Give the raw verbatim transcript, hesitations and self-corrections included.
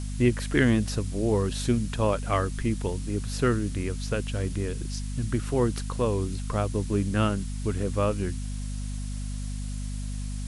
The experience of war soon taught our people the absurdity of such ideas, and before its close probably none would have uttered